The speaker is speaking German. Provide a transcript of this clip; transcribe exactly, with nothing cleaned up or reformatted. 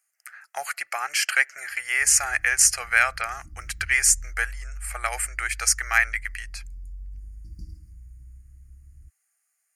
Auch die Bahnstrecken Riesa–Elsterwerda und Dresden–Berlin verlaufen durch das Gemeindegebiet.